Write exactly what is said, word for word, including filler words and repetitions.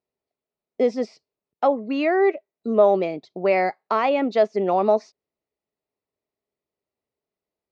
this is a weird moment where I am just a normal